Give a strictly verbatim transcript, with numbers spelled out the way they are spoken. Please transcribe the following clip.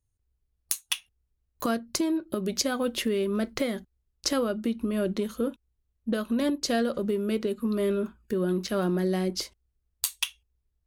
Kot tin obi cako cwer matek cawa abic me odiko dok nen calo obimede kumeno pi wang cawa malac.